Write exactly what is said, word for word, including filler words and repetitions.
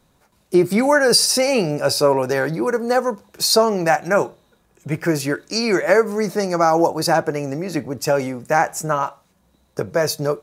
If you were to sing a solo there, you would have never sung that note, because your ear, everything about what was happening in the music would tell you that's not the best note